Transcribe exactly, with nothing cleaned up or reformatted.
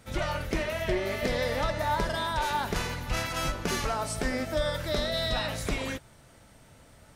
Ini acara plastik.